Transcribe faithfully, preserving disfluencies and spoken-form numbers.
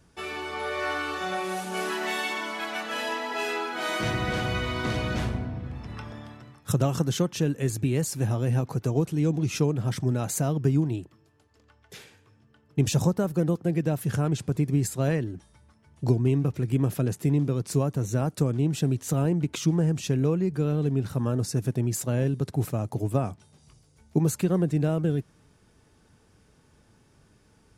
חדר החדשות של אס בי אס והרי הכותרות ליום ראשון ה-שמונה עשר ביוני. נמשכות ההפגנות נגד ההפיכה המשפטית בישראל. גורמים בפלגים הפלסטינים ברצועת עזה טוענים שמצרים ביקשו מהם שלא להיגרר למלחמה נוספת עם ישראל בתקופה הקרובה. ומזכיר המדינה האמריקאי